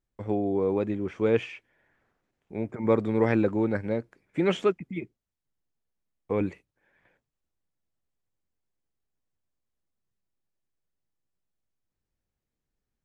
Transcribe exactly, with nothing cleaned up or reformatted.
نروحوا وادي الوشواش. وممكن برضو نروح اللاجونة، هناك في نشاطات كتير. قول لي.